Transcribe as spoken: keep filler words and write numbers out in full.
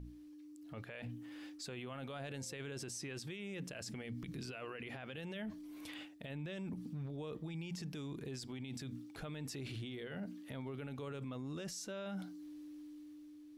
Okay, so you want to go ahead and save it as a C S V. It's asking me because I already have it in there. And then what we need to do is we need to come into here and we're going to go to Melissa